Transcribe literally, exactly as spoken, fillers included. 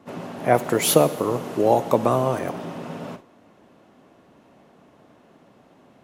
After supper, walk a mile.